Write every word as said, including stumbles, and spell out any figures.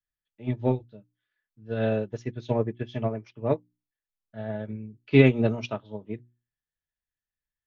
em volta da, da situação habitacional em Portugal, ahm, que ainda não está resolvido.